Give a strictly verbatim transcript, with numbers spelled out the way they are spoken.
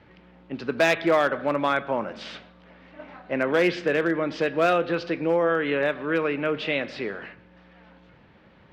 into the backyard of one of my opponents in a race that everyone said, well, just ignore, you have really no chance here.